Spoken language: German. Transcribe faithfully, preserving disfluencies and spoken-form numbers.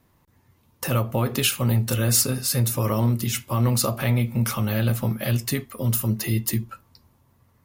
Therapeutisch von Interesse sind vor allem die spannungsabhängigen Kanäle vom L-Typ und vom T-Typ.